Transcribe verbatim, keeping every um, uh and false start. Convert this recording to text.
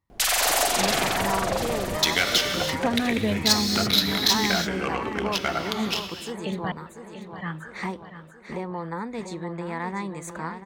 Llegar a su cima requiere sentarse y respirar el olor de los naranjos. はい。でもなんで自分でやらないんですか？